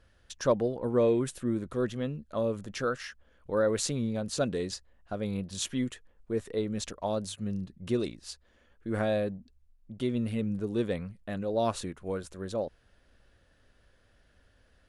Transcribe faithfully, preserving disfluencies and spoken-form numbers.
Trouble arose through the clergyman of the church where I was singing on Sundays, having a dispute with a Mister Osmond Gillies, who had given him the living, and a lawsuit was the result.